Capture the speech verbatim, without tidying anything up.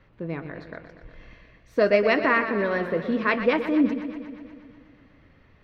the Vampire Scrubs. So they went back and realized that he had, yes, indeed,